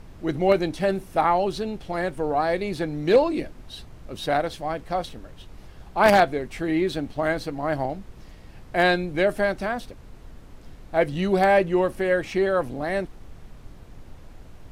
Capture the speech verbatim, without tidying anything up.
With more than ten thousand plant varieties and millions of satisfied customers. I have their trees and plants at my home, and they're fantastic. Have you had your fair share of land